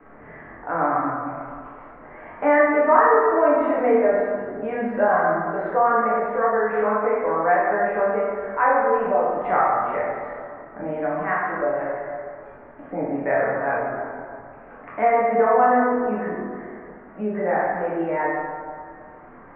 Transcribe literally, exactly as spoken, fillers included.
Um, and if I was going to make a, use um, the scone to make a strawberry shortcake or a raspberry shortcake, I would leave out the chocolate chips. I mean, you don't have to, but it seems to be better without it. And if you don't want to, you could, you could uh, maybe add